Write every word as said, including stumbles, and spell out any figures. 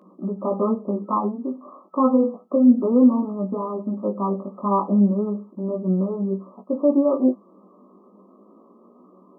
visitadores para os países, talvez estender, né, minha viagem para a Itália, ficar um mês, um mês e meio, que seria o